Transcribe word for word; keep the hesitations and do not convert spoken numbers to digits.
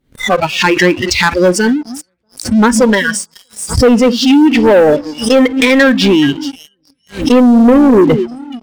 carbohydrate metabolism. Muscle mass plays a huge role in energy, in mood,